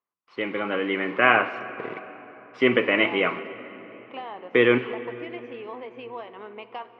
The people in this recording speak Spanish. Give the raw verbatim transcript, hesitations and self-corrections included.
Siempre cuando la alimentás, eh, siempre tenés, digamos. Claro, Pero sí, la cuestión es si vos decís, bueno, me, me,